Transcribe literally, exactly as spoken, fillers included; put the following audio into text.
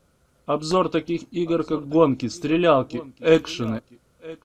Обзор таких игр, как гонки, стрелялки, экшены.